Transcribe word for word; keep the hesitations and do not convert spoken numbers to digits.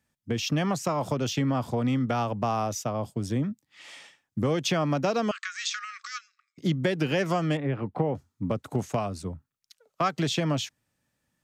ב-שנים עשר החודשים האחרונים ב-ארבעה עשר אחוזים, בעוד שהמדד המרכזי של הונג קונג איבד רבע מערכו בתקופה הזו. רק לשם השוואה,